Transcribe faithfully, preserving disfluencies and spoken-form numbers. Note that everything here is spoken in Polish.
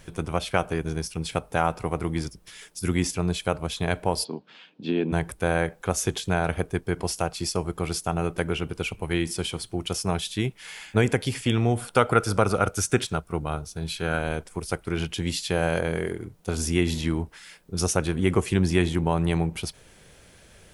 te dwa światy, z jednej strony świat teatrów, a drugi z, z drugiej strony świat właśnie eposu, gdzie jednak te klasyczne archetypy postaci są wykorzystane do tego, żeby też opowiedzieć coś o współczesności. No i takich filmów to akurat jest bardzo artystyczna próba, w sensie twórca, który rzeczywiście też zjeździł, w zasadzie jego film zjeździł, bo on nie mógł przez